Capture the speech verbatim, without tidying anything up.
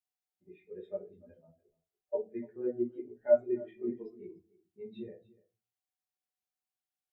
když školy svatého Jana. Obvykle děti odcházely do školy později, jenže